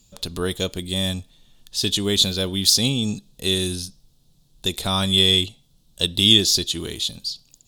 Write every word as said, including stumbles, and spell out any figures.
to break up again. Situations that we've seen is the Kanye Adidas situations.